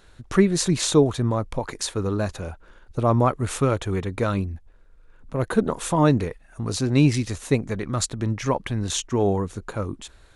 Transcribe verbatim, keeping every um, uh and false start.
Previously sought in my pockets for the letter, that I might refer to it again, but I could not find it, and was uneasy to think that it must have been dropped in the straw of the coat.